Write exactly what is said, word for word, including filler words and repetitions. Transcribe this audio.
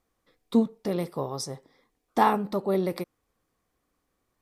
tutte le cose, tanto quelle che